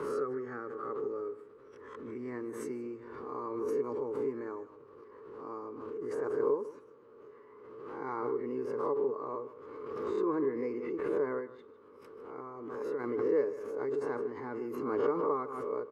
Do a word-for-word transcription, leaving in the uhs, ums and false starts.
So we have a couple of V N C um, single-pole female um, receptacles. Uh, we're going to use a couple of two hundred eighty picofarad um, ceramic discs. I just happen to have these in my junk box, but